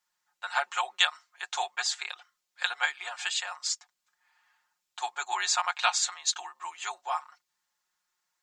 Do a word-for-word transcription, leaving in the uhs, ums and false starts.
Den här bloggen är Tobbes fel, eller möjligen förtjänst. Tobbe går i samma klass som min storbror Johan.